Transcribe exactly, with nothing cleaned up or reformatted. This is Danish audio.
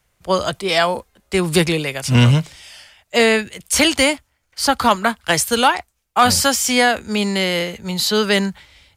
brød, og det er jo, det er jo virkelig lækkert. Mm-hmm. Øh, til det, så kom der ristet løg, og ja. så siger min, øh, min søde ven,